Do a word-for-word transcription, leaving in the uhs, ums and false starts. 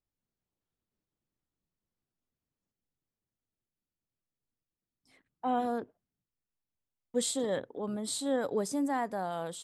呃，不是，我们是我现在的